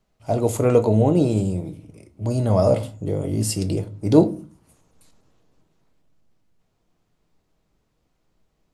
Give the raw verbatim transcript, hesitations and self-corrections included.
Algo fuera de lo común y muy innovador, yo, yo sí diría. ¿Y tú?